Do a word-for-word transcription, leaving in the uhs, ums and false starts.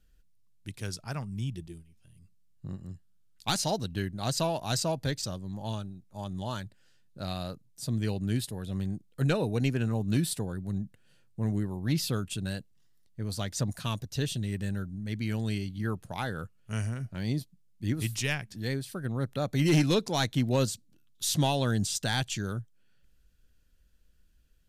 because I don't need to do anything. Mm-mm. I saw the dude. I saw I saw pics of him on online. Uh, some of the old news stories. I mean, or no, it wasn't even an old news story. When when we were researching it, it was like some competition he had entered maybe only a year prior. Uh-huh. I mean, he's he was he jacked. Yeah, he was freaking ripped up. He he looked like he was smaller in stature.